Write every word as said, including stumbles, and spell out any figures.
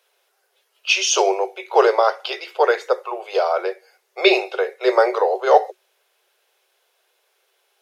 Ci sono piccole macchie di foresta pluviale, mentre le mangrove occupano